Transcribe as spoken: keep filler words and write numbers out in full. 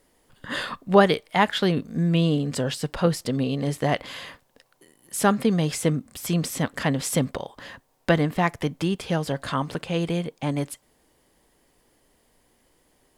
What it actually means or supposed to mean is that something may sim- seem sim- kind of simple, but in fact the details are complicated, and it's